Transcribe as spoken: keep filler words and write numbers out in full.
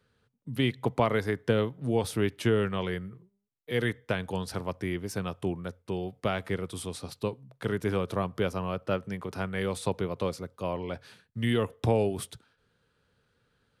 viikko pari sitten Wall Street Journalin erittäin konservatiivisena tunnettu pääkirjoitusosasto kritisoi Trumpia ja sanoi, että, niin kuin, että hän ei ole sopiva toiselle kaudelle. New York Post